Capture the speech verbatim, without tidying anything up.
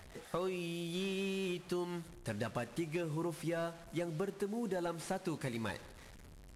Huyyitum. Terdapat tiga huruf ya yang bertemu dalam satu kalimat.